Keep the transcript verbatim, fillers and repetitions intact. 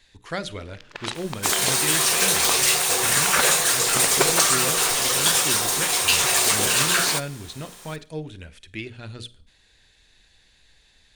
Crasweller was almost ready to stand. As the girl grew up and went through his next year, her only son was not quite old enough to be her husband.